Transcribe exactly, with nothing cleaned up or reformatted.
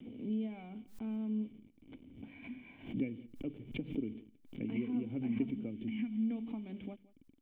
Yeah. Um, Guys, okay, just through it. Uh, you're, have, you're having I difficulty. Have, I have no comment whatsoever.